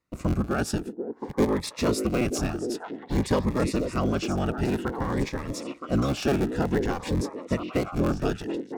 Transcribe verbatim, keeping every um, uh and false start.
from Progressive. It works just the way it sounds. You tell Progressive how much you want to pay for car insurance, and they'll show you coverage options that fit your budget.